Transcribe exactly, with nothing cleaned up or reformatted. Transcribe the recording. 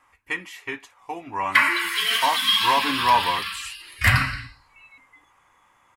pinch hit home run of Robin Roberts.